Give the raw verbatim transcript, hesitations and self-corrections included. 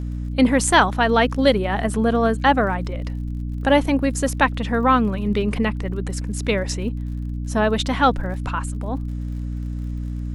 In herself, I like Lydia as little as ever I did, but I think we've suspected her wrongly in being connected with this conspiracy, so I wish to help her if possible.